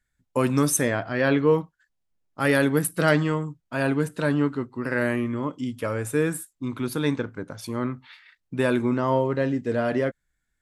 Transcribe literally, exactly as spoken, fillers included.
O no sé, hay algo, hay algo extraño, hay algo extraño que ocurre ahí, ¿no? Y que a veces incluso la interpretación de alguna obra literaria